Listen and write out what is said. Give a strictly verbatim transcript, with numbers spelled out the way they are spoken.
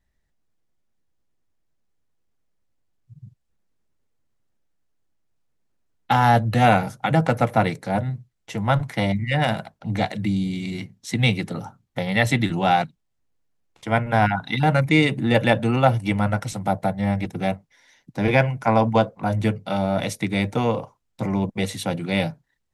Ada, ada ketertarikan, cuman kayaknya nggak di sini gitu loh. Pengennya sih di luar. Cuman nah, ya nanti lihat-lihat dulu lah gimana kesempatannya gitu kan. Tapi kan kalau buat lanjut eh, S tiga itu perlu beasiswa juga ya.